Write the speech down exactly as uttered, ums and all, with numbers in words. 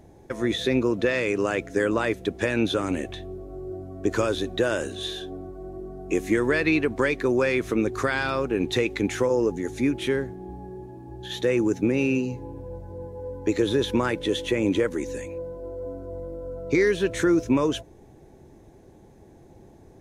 every single day like their life depends on it. Because it does. If you're ready to break away from the crowd and take control of your future, stay with me, because this might just change everything. Here's a truth most